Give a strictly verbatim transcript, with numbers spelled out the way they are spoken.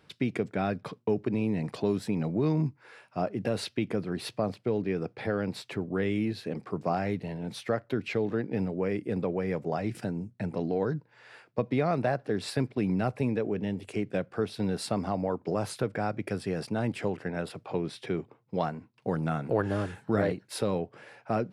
speak of God opening and closing a womb. Uh, it does speak of the responsibility of the parents to raise and provide and instruct their children in the way in the way of life and, and the Lord. But beyond that, there's simply nothing that would indicate that person is somehow more blessed of God because he has nine children as opposed to one or none. Or none. Right. right. So uh,